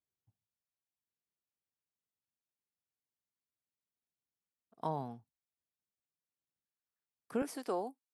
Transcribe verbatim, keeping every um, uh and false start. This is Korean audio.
어. 그럴 수도.